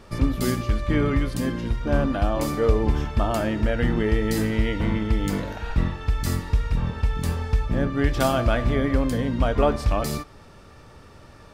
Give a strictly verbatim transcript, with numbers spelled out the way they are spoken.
Some switches kill you snitches, and I'll go my merry way. Every time I hear your name, my blood starts